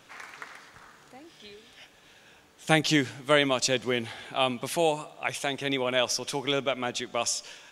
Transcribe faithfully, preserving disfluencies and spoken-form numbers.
Thank you. Thank you very much, Edwin. Um, before I thank anyone else, I'll talk a little about Magic Bus.